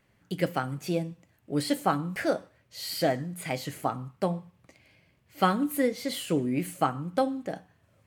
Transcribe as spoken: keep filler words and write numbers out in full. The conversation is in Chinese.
一个房间，我是房客，神才是房东。房子是属于房东的，